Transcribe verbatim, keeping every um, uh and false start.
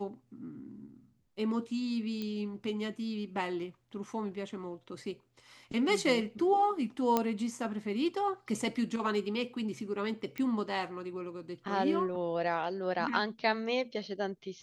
mh, emotivi, impegnativi, belli. Truffaut mi piace molto, sì. E invece il Mhm. tuo, il tuo regista preferito, che sei più giovane di me, quindi sicuramente più moderno di quello che ho detto io. Allora, allora, anche a me piace tantissimo